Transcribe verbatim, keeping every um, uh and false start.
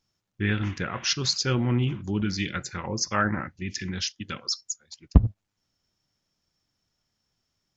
Während der Abschlusszeremonie wurde sie als herausragende Athletin der Spiele ausgezeichnet.